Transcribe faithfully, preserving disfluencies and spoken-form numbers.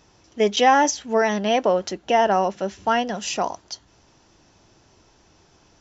The Jazz were unable to get off a final shot.